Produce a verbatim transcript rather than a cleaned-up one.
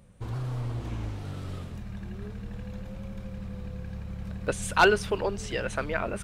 Das ist alles von uns hier. Das haben wir alles